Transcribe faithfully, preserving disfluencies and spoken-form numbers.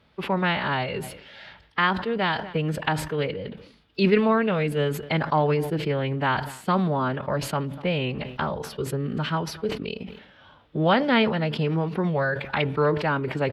before my eyes. After that, things escalated. Even more noises, and always the feeling that someone or something else was in the house with me. One night when I came home from work, I broke down because I